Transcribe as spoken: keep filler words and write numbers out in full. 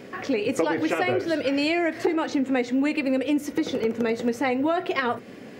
Exactly. It's like we're shadows. saying to them, in the era of too much information, we're giving them insufficient information. We're saying, work it out.